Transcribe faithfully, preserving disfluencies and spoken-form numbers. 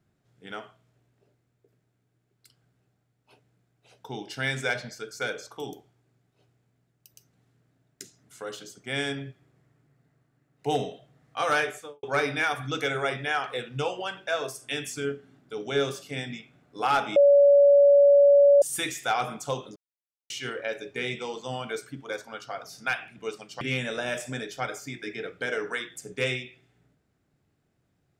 You know? Cool. Transaction success. Cool. Refresh this again. Boom. All right. So right now, if you look at it right now, if no one else enter the Whales Candy lobby, six thousand tokens. Sure, as the day goes on, there's people that's going to try to snipe. People that's going to try to get in the last minute, try to see if they get a better rate today.